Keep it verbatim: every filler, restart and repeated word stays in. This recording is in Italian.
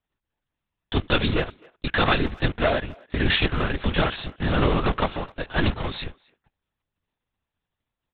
Tuttavia, i cavalieri templari riuscirono a rifugiarsi nella loro roccaforte a Nicosia.